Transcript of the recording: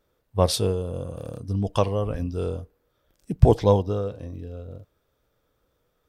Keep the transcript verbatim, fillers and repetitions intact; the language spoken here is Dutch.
waar ze de Muqarrar en de je potloden en je